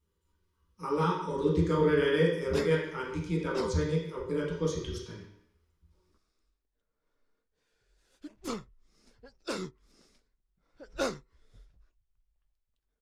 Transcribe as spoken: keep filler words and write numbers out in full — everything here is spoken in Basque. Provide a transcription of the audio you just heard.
Hala, ordutik aurrera ere erregeak handiki eta gotzainek aukeratuko zituzten.